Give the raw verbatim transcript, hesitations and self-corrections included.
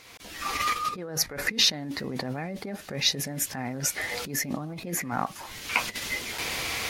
He was proficient with a variety of brushes and styles, using only his mouth.